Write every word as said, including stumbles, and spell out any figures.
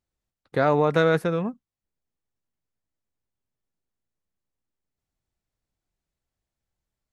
क्या हुआ था वैसे तुम्हें?